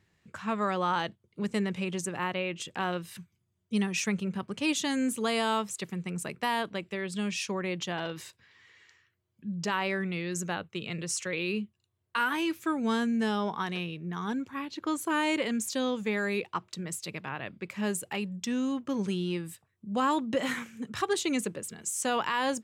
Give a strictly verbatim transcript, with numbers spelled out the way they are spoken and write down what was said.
cover a lot within the pages of Ad Age of, you know, shrinking publications, layoffs, different things like that. Like there's no shortage of dire news about the industry. I, for one, though, on a non-practical side, am still very optimistic about it because I do believe while b- publishing is a business. So as